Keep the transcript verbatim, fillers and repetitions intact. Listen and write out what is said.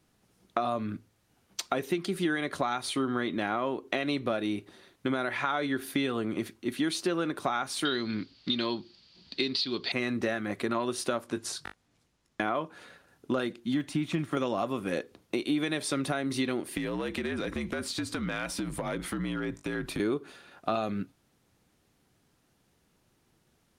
Um, I think if you're in a classroom right now, anybody, no matter how you're feeling, if if you're still in a classroom, you know, into a pandemic and all the stuff that's now, like, you're teaching for the love of it. Even if sometimes you don't feel like it is, I think that's just a massive vibe for me right there too. Um,